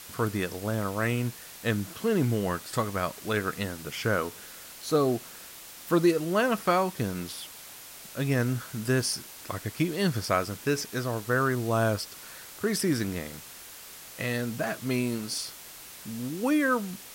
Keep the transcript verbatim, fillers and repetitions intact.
for the Atlanta Reign, and plenty more to talk about later in the show. So, for the Atlanta Falcons, again, this, like I keep emphasizing, this is our very last preseason game. And that means we're